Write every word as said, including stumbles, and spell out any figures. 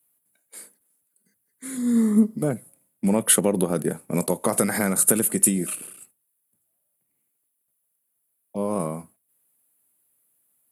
لا، مناقشة برضه هادية، انا توقعت ان احنا هنختلف كتير. اه.